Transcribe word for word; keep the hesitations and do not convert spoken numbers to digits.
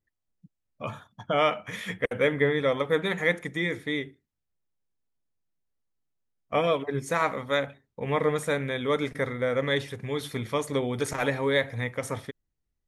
اه، كانت ايام جميله والله، كنا بنعمل حاجات كتير فيه. اه، بالساعه ف... ومره مثلا الواد اللي كان رمى قشره موز في الفصل وداس عليها، وقع كان هيكسر فيه.